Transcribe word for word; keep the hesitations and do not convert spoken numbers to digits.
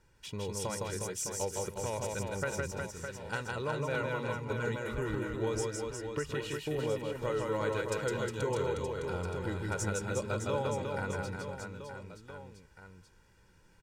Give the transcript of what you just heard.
cyclists of the past and present, and along their among the merry crew was British former pro rider Tony Doyle, um, who has had a long and